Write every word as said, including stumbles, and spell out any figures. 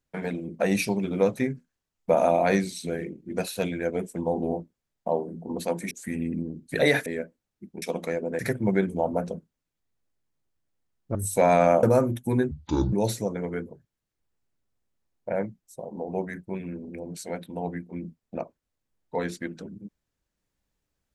يعمل أي شغل دلوقتي بقى عايز يدخل اليابان في الموضوع، أو يكون مثلا في في في أي حاجة يكون شراكة يابانية كانت ما بينهم عامة. فبقى بتكون انت الوصلة اللي ما بينهم، فاهم؟ فالموضوع بيكون، أنا سمعت إن هو بيكون لا، كويس جدا.